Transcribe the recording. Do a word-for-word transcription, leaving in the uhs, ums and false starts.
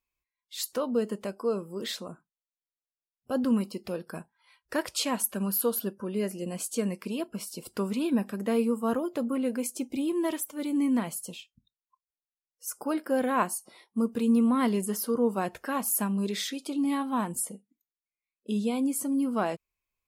Что бы это такое вышло? Подумайте только, как часто мы сослепу лезли на стены крепости в то время, когда ее ворота были гостеприимно растворены настежь. Сколько раз мы принимали за суровый отказ самые решительные авансы. И я не сомневаюсь,